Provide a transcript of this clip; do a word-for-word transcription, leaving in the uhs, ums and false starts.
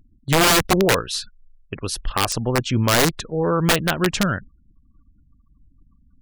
You were at the wars. It was possible that you might or might not return.